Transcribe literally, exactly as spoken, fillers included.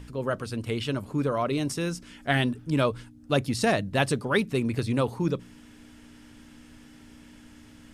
representation of who their audience is. And, you know, like you said, that's a great thing because you know who the